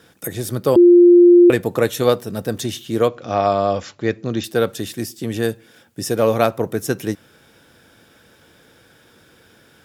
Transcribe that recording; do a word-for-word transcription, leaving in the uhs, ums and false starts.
Takže jsme to pokračovat na ten příští rok a v květnu, když teda přišli s tím, že by se dalo hrát pro pět set lidí,